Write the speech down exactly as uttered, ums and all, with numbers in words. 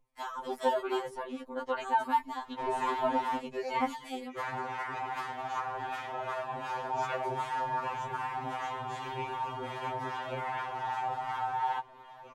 சளியை கூட துடைக்காம